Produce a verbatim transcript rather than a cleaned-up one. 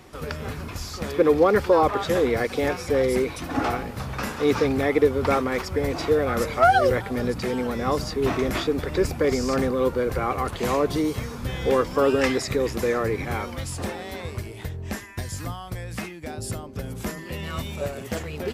It's been a wonderful opportunity. I can't say uh, anything negative about my experience here, and I would highly recommend it to anyone else who would be interested in participating and learning a little bit about archaeology or furthering the skills that they already have.